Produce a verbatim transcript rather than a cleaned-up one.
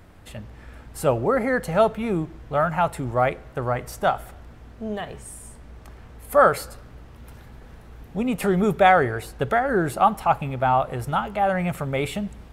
So we're here to help you learn how to write the right stuff. Nice. First, we need to remove barriers. The barriers I'm talking about is not gathering information